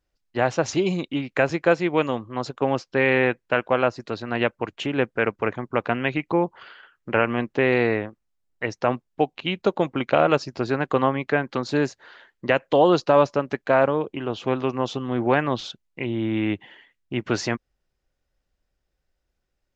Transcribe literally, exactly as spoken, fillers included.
Ya es así y casi, casi, bueno, no sé cómo esté tal cual la situación allá por Chile, pero por ejemplo acá en México realmente está un poquito complicada la situación económica, entonces ya todo está bastante caro y los sueldos no son muy buenos y, y pues siempre